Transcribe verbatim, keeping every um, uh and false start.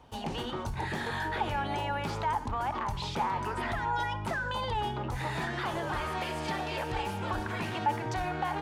I only wish that boy had shadows hung like Tommy Lee. I'm a MySpace junkie, a Facebook freak. If I could turn back